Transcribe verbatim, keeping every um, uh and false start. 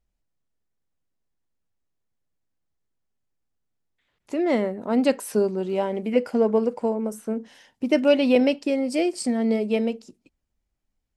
Değil mi? Ancak sığılır yani. Bir de kalabalık olmasın. Bir de böyle yemek yeneceği için hani yemek